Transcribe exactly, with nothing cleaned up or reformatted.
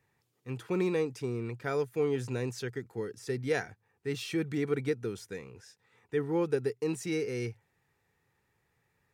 In twenty nineteen, California's Ninth Circuit Court said, yeah, they should be able to get those things. They ruled that the N C double A